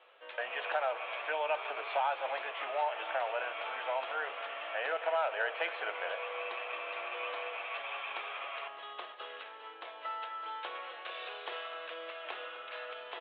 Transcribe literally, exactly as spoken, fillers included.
And you just kind of fill it up to the size and length that you want, just kind of let it freeze on through, and it'll come out of there. It takes it a minute.